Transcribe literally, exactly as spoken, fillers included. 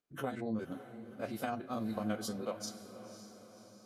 gradual movement, that he found it only by noticing the dots.